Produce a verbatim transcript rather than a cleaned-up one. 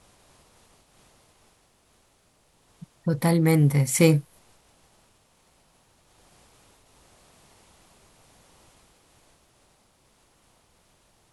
Totalmente, sí.